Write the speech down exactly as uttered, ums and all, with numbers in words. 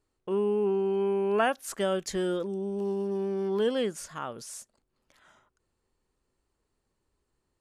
Let's go to Lily's house.